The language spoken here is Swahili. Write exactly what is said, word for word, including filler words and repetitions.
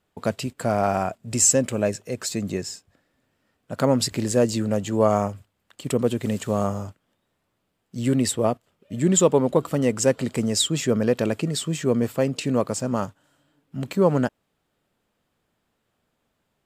katika decentralized exchanges. Na kama msikilizaji unajua kitu ambacho kinaitwa Uniswap. Uniswap wamekuwa kufanya exactly kenye Sushi wameleta, lakini Sushi wame fine tune wakasema mkiwa mna